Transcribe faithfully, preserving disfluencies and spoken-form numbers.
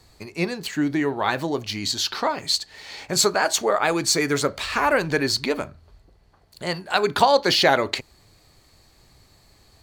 and in and through the arrival of Jesus Christ. And so that's where I would say there's a pattern that is given. And I would call it the shadow kingdom.